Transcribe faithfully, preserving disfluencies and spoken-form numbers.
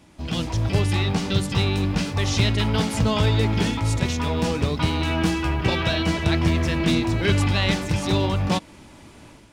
Und Großindustrie bescherten uns neue Kriegstechnologie. Bomben, Raketen mit Höchstpräzision.